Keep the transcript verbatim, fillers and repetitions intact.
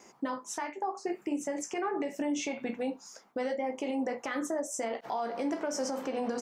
Now, cytotoxic T cells cannot differentiate between whether they are killing the cancerous cell or in the process of killing those